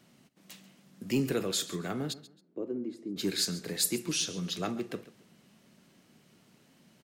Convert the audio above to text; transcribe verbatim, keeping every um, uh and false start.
Dintre dels programes poden distingir-se'n tres tipus segons l'àmbit d'aplicació.